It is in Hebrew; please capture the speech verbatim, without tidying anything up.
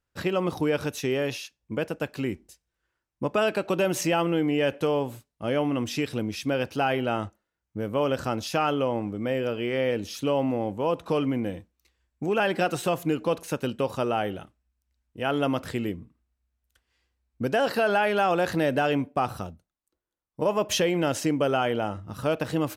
הכי לא מחויכת שיש, בית התקליט. בפרק הקודם סיימנו עם יהיה טוב, היום נמשיך למשמרת לילה, ובואו לכאן שלום ומאיר אריאל, שלומו ועוד כל מיני. ואולי לקראת הסוף נרקוד קצת אל תוך הלילה. יאללה מתחילים. בדרך כלל לילה הולך נהדר עם פחד. רוב הפשעים נעשים בלילה, החיות הכי מפחידים